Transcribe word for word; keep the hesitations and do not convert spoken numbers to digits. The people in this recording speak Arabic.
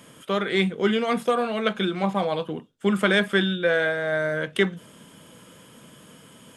فطار ايه؟ قول لي نوع الفطار وانا اقول لك المطعم على طول. فول، فلافل، آه، كبد.